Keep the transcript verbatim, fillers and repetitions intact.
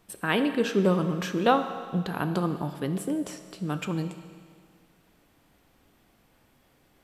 dass einige Schülerinnen und Schüler, unter anderem auch Vincent, die man schon in